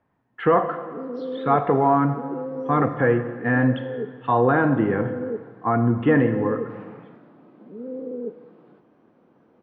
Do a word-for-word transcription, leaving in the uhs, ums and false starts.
Truk, Satawan, Ponape, and Hollandia on New Guinea were